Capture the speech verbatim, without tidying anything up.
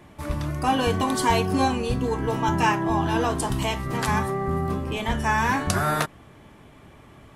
ก็เลยต้องใช้เครื่องนี้ดูดลมอากาศออกแล้วเราจะแพ็คนะคะโอเคนะคะ